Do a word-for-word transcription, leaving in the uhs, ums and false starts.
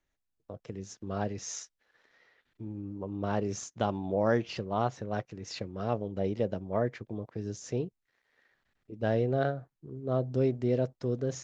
aqueles mares, hum, mares da morte lá, sei lá que eles chamavam, da Ilha da Morte, alguma coisa assim. E daí na, na doideira toda